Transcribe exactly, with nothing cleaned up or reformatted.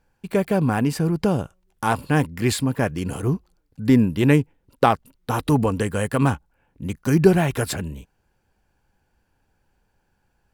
अमेरिकाका मानिसहरू त आफ्ना ग्रीष्मका दिनहरू दिनदिनै तात्तातो बन्दै गएकामा निकै डराएका छन् नि।